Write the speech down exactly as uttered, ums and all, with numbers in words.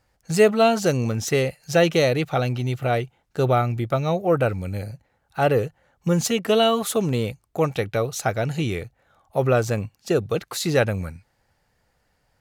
जेब्ला जों मोनसे जायगायारि फालांगिनिफ्राय गोबां बिबाङाव अर्डार मोनो आरो मोनसे गोलाव समनि कन्ट्रेक्टआव सागान होयो, अब्ला जों जोबोद खुसि जादोंमोन।